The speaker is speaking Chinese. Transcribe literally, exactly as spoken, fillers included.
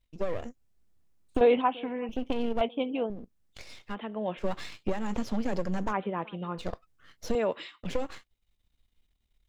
一个人，所以他是不是之前一直在迁就你？然后他跟我说，原来他从小就跟他爸一起打乒乓球，所以我我说